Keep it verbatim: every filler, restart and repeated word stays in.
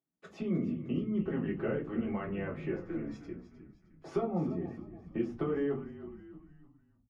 В Тинди и не привлекает внимания общественности. В самом деле, история